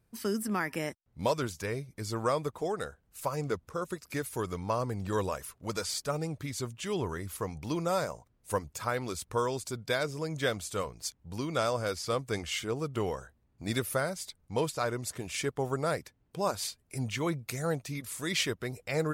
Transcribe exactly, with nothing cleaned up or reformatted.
Foods Market. Mother's Day is around the corner. Find the perfect gift for the mom in your life with a stunning piece of jewelry from Blue Nile. From timeless pearls to dazzling gemstones, Blue Nile has something she'll adore. Need it fast? Most items can ship overnight. Plus, enjoy guaranteed free shipping and